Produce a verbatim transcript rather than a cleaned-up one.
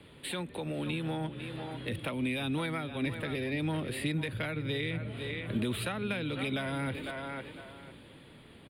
Cómo unimos esta unidad nueva con esta que tenemos sin dejar de, de usarla en lo que la